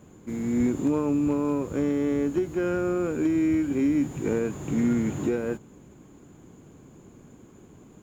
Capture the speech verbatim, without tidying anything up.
وموعظة للهداية